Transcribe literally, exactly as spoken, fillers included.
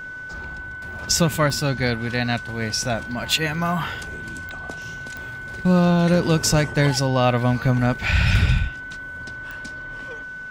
So far so good, we didn't have to waste that much ammo. But it looks like there's a lot of them coming up.